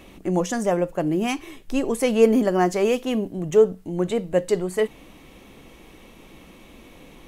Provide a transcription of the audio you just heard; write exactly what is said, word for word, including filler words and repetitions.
emotions develop करनी है कि उसे ये नहीं लगना चाहिए कि जो मुझे बच्चे दूसरे